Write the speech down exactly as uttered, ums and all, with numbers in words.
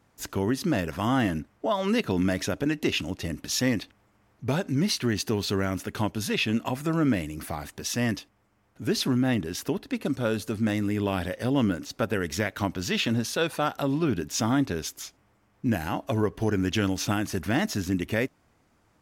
Its core is made of iron, while nickel makes up an additional ten percent. But mystery still surrounds the composition of the remaining five percent. This remainder is thought to be composed of mainly lighter elements, but their exact composition has so far eluded scientists. Now, a report in the journal Science Advances indicates